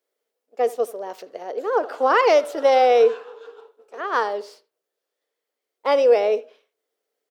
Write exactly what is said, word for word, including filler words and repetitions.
You guys are supposed to laugh at that. You're all quiet today. Gosh. Anyway,